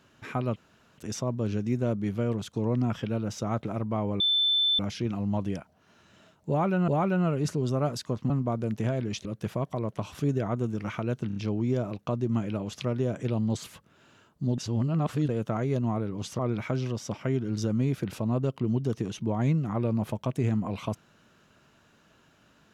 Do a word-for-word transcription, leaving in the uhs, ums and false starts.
حالة إصابة جديدة بفيروس كورونا خلال الساعات الأربع والعشرين الماضية. وأعلن وأعلن رئيس الوزراء سكوت موريسون بعد انتهاء الاتفاق على تخفيض عدد الرحلات الجوية القادمة إلى أستراليا إلى النصف. هنا يتعين على الأسترالي الحجر الصحي الإلزامي في الفنادق لمدة أسبوعين على نفقتهم الخاصة.